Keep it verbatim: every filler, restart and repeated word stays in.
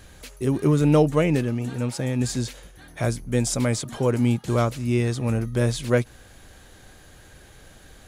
it, it was a no-brainer to me, you know what I'm saying? This is has been somebody supported me throughout the years, one of the best records.